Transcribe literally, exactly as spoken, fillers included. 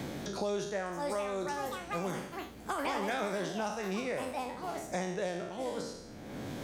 Closed down Closed road. Down road. And we, oh, no, oh no, there's nothing here. And then all of a sudden, and then all of a sudden